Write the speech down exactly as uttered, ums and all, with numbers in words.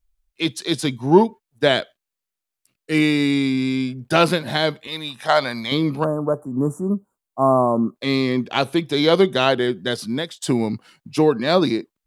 it's it's a group that it doesn't have any kind of name brand recognition. Um, and I think the other guy that that's next to him, Jordan Elliott,